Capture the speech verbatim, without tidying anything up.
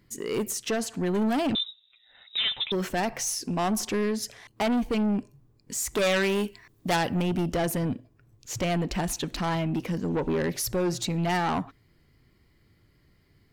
It's just really lame. Effects, monsters, anything scary that maybe doesn't stand the test of time because of what we are exposed to now.